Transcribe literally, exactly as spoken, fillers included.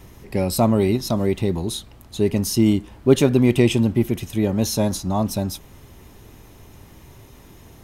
like a summary, summary tables. So you can see which of the mutations in p fifty-three are missense, nonsense,